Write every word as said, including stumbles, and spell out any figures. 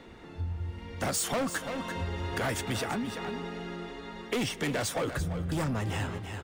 Das Volk greift mich an. Ich bin das Volk. Ja, mein Herr.